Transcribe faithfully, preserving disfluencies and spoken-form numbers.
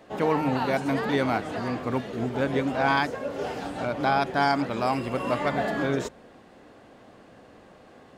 ចូលមកបែបនឹងព្រាមយើងគ្រប់រូបយើងអាចដើរតាមកន្លងជីវិតរបស់គាត់